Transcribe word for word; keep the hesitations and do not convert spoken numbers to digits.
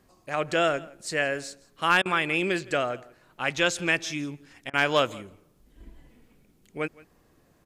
how Doug says, "Hi, my name is Doug. I just met you, and I love you." When